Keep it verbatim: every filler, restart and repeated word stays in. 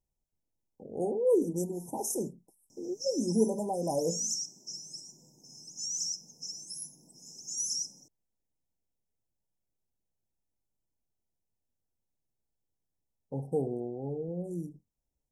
โอ้ยเมนูคลาสสิกพูดแล้วน้ำลายไหลโอ้โห